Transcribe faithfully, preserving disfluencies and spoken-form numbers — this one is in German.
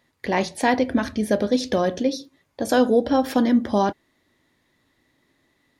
Gleichzeitig macht dieser Bericht deutlich, dass Europa von Importen